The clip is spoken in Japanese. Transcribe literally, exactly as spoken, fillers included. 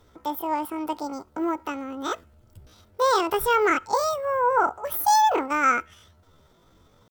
ってすごいその時に思ったのね。で、私はまあ英語を教えるのが